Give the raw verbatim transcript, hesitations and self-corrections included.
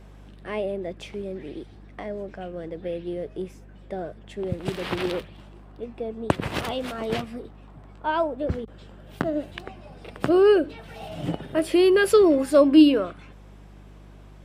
I am the children lady. I will cover the video is the children in the video. Look at me. I my lovely. Oh, look at me. 嗯，阿青，那是无手臂吗？